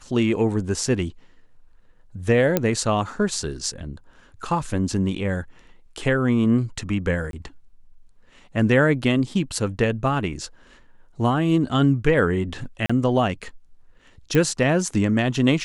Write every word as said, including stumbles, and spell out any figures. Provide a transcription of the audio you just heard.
flee over the city. There they saw hearses and coffins in the air, carrying to be buried. And there again heaps of dead bodies, lying unburied, and the like, just as the imagination